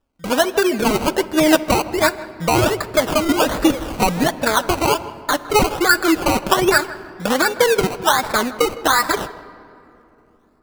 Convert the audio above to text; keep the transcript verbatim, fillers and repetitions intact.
भवन्तं गृहपतित्वेन प्राप्य बालक प्रसन्नः अस्ति। अद्य प्रातः अत्र अस्माकं शाखायां भवन्तं दृष्ट्वा सन्तुष्टाः